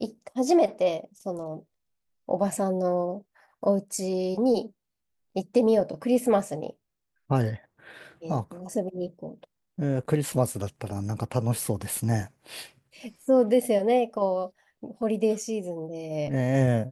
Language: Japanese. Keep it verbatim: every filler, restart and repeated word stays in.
い初めて、その、おばさんのお家に行ってみようと、クリスマスに、はい。あ、えーと、遊びに行こうと。えークリスマスだったらなんか楽しそうですね。そうですよね。こう、ホリデーシーズンで、え